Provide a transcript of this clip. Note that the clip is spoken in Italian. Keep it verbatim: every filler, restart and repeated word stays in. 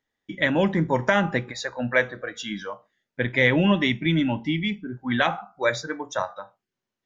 È molto importante che sia completo e preciso, perché è uno dei primi motivi per cui l'app può essere bocciata.